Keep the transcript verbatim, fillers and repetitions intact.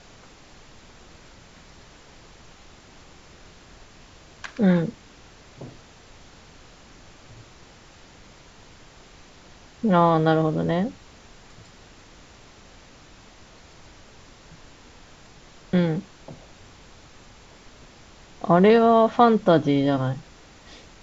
うん。ああ、なるほどね。うん。あれはファンタジーじゃない。